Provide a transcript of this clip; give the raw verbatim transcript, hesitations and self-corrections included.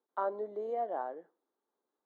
annullerar